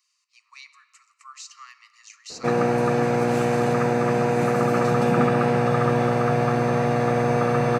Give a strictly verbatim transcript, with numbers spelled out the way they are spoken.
He wavered for the first time in his recital.